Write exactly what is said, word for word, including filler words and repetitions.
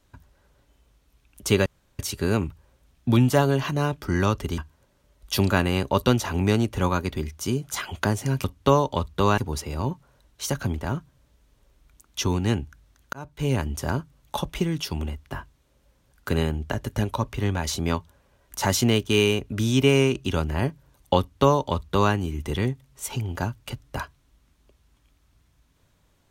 제가 지금 문장을 하나 불러드리 중간에 어떤 장면이 들어가게 될지 잠깐 생각해 어떠 어떠하게 보세요. 시작합니다. 존은 카페에 앉아 커피를 주문했다. 그는 따뜻한 커피를 마시며 자신에게 미래에 일어날 어떠 어떠한 일들을 생각했다.